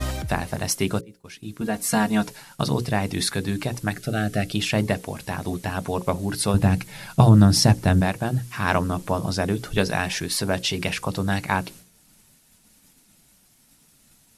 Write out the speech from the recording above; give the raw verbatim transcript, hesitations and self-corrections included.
Felfedezték a titkos épületszárnyat, az ott rejtőzködőket megtalálták és egy deportáló táborba hurcolták, ahonnan szeptemberben, három nappal azelőtt, hogy az első szövetséges katonák át